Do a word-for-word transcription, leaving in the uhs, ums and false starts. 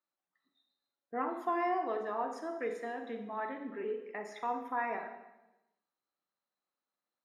Rhomphaia was also preserved in modern Greek as Rhomphaia.